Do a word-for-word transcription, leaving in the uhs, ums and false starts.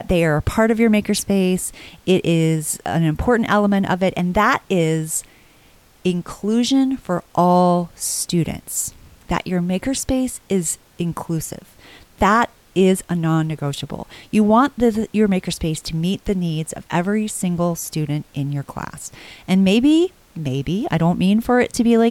They are a part of your makerspace. It is an important element of it, and that is inclusion for all students. That your makerspace is inclusive. That is a non-negotiable. You want the, your makerspace to meet the needs of every single student in your class. And maybe, maybe, I don't mean for it to be like